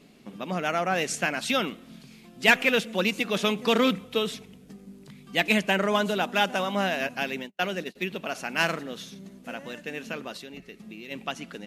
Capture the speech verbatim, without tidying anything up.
Vamos a hablar ahora de esta nación. Ya que los políticos son corruptos, ya que se están robando la plata, vamos a alimentarnos del Espíritu para sanarnos, para poder tener salvación y vivir en paz y con